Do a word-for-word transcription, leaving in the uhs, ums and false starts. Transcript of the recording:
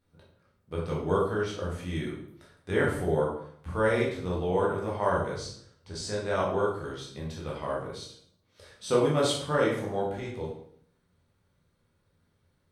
but the workers are few. Therefore, pray to the Lord of the harvest to send out workers into the harvest. So we must pray for more people